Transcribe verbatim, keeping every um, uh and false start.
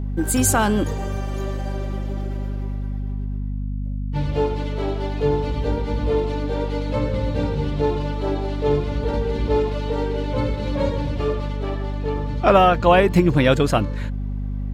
資訊。Hello， 各位聽眾朋友早晨。